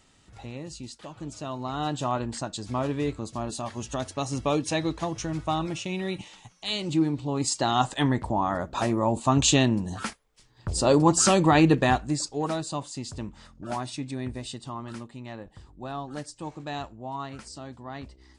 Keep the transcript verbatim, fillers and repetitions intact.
Pairs. You stock and sell large items such as motor vehicles, motorcycles, trucks, buses, boats, agriculture and farm machinery, and you employ staff and require a payroll function. So what's so great about this AutoSoft system? Why should you invest your time in looking at it? Well, let's talk about why it's so great.